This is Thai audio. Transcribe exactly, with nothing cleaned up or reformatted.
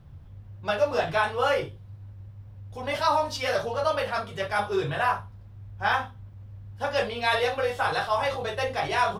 มันก็เหมือนกันเว้ยคุณไม่เข้าห้องเชียร์แต่คุณก็ต้องไปทำกิจกรรมอื่นไหมล่ะฮะถ้าเกิดมีงานเลี้ยงบริษัทแล้วเขาให้คุณไปเต้นไก่ย่าง